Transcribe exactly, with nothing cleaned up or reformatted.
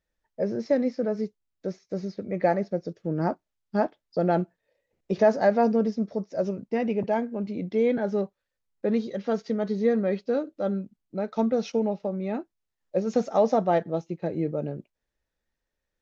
Es ist ja nicht so, dass ich dass dass es mit mir gar nichts mehr zu tun hat hat, sondern ich lasse einfach nur diesen Proz also, ja, die Gedanken und die Ideen also, wenn ich etwas thematisieren möchte, dann, ne, kommt das schon noch von mir. Es ist das Ausarbeiten, was die K I übernimmt.